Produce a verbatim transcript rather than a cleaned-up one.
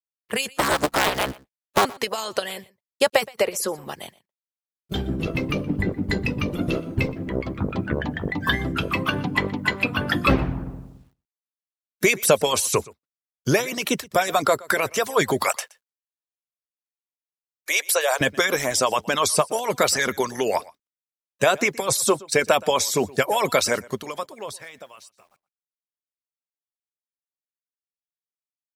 Riitta Havokainen, Antti Valtonen ja Petteri Summanen. Pipsapossu. Leinikit, päivänkakkarat ja voikukat. Pipsa ja hänen perheensä ovat menossa Olkaserkun luo. Tätipossu, setäpossu ja Olkaserkku tulevat ulos heitä vastaan.